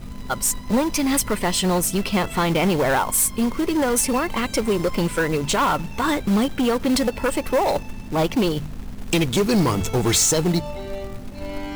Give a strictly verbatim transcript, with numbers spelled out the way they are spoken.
LinkedIn has professionals you can't find anywhere else, including those who aren't actively looking for a new job, but might be open to the perfect role, like me. In a given month, over seventy